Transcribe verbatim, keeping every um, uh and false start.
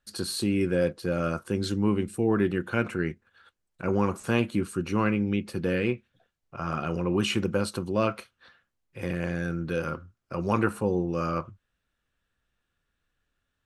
to see that uh, things are moving forward in your country. I want to thank you for joining me today. Uh, I want to wish you the best of luck and uh, a wonderful uh,